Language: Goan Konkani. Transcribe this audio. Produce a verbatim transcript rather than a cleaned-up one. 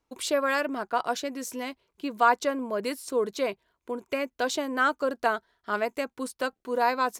खुबशे वेळार म्हाका अशें दिसलें की वाचन मदींच सोडचें पूण तें तशें ना करता हांवें तें पुस्तक पुराय वाच